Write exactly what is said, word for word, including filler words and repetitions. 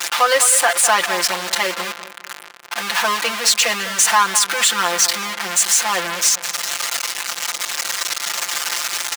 Hollis sat sideways on the table, and holding his chin in his hand scrutinized him in pensive silence.